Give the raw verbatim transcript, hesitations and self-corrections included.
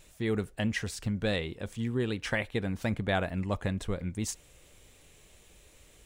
field of interest can be if you really track it and think about it and look into it, invest